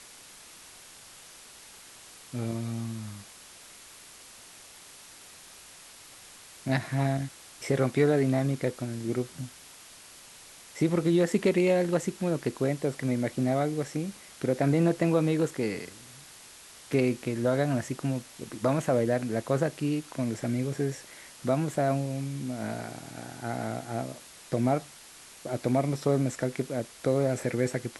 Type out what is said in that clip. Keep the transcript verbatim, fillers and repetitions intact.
Mm, ajá. Se rompió la dinámica con el grupo. Sí, porque yo sí quería algo así como lo que cuentas, que me imaginaba algo así, pero también no tengo amigos que, que, que lo hagan así como, vamos a bailar. La cosa aquí con los amigos es, vamos a, un, a, a- a tomar, a tomarnos todo el mezcal, que, a toda la cerveza que